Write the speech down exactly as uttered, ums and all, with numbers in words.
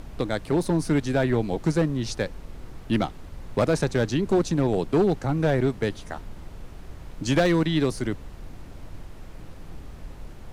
が共存する時代を目前にして、今私たちは人工知能をどう考えるべきか。時代をリードする